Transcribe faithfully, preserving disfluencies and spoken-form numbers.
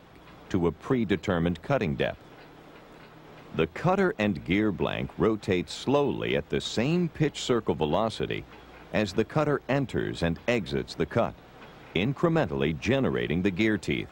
to a predetermined cutting depth. The cutter and gear blank rotate slowly at the same pitch circle velocity as the cutter enters and exits the cut, incrementally generating the gear teeth.